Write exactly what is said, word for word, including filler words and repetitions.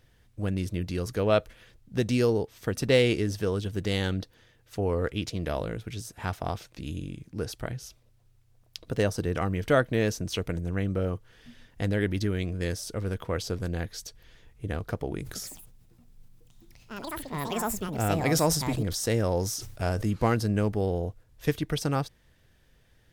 when these new deals go up. The deal for today is Village of the Damned for eighteen dollars, which is half off the list price. But they also did Army of Darkness and Serpent in the Rainbow, and they're going to be doing this over the course of the next, you know, couple weeks. Um, I guess also speaking of sales, um, I guess also speaking of sales uh, the Barnes and Noble fifty percent off.